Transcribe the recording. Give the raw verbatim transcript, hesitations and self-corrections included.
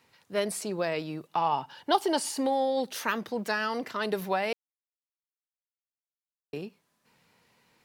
then see where you are. Not in a small, trampled down kind of way.